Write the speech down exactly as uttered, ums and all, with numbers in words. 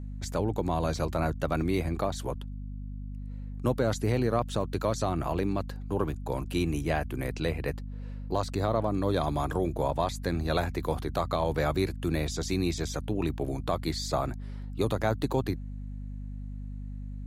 sitä ulkomaalaiselta näyttävän miehen kasvot. Nopeasti Heli rapsautti kasaan alimmat, nurmikkoon kiinni jäätyneet lehdet, laski haravan nojaamaan runkoa vasten ja lähti kohti takaovea virttyneessä sinisessä tuulipuvun takissaan, jota käytti koti...